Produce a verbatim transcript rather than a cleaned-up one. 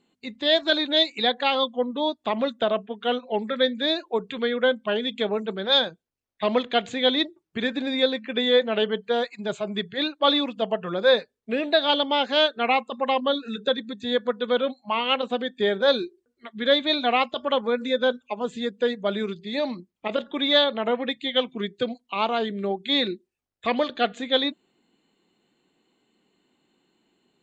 இத்தேர்தலினை இலக்காக கொண்டு தமிழ் தரப்புகள் ஒன்றிணைந்து ஒற்றுமையுடன் பயணிக்க வேண்டும் என தமிழ் கட்சிகளின் பிரதிநிதிகளுக்கிடையே நடைபெற்ற இந்த சந்திப்பில் வலியுறுத்தப்பட்டுள்ளது. நீண்ட காலமாக நடாத்தப்படாமல் இழுத்தடிப்பு செய்யப்பட்டு வரும் மாகாண சபை தேர்தல் விரைவில் நடாத்தப்பட வேண்டியதன் அவசியத்தை வலியுறுத்தியும் அதற்குரிய நடவடிக்கைகள் குறித்தும் ஆராயும் நோக்கில் தமிழ் கட்சிகளின்